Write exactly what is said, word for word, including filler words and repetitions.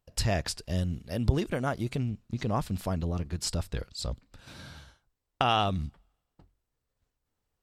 text, and and believe it or not, you can you can often find a lot of good stuff there. So, um,